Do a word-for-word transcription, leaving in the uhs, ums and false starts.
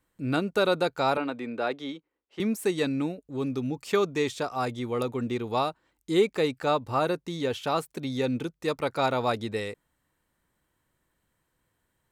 ನಂತರದ ಕಾರಣದಿಂದಾಗಿ, ಹಿಂಸೆಯನ್ನು ಒಂದು ಮುಖ್ಯೋದ್ದೇಶ ಆಗಿ ಒಳಗೊಂಡಿರುವ ಏಕೈಕ ಭಾರತೀಯ ಶಾಸ್ತ್ರೀಯ ನೃತ್ಯ ಪ್ರಕಾರವಾಗಿದೆ.